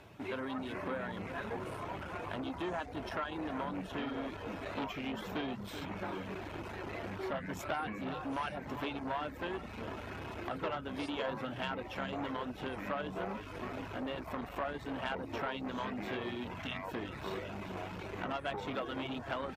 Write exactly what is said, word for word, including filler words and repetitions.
that are in the aquarium, and you do have to train them on to introduce foods. So at the start you might have to feed him live food. I've got other videos on how to train them onto frozen, and then from frozen how to train them onto dead foods. And I've actually got the mini pellets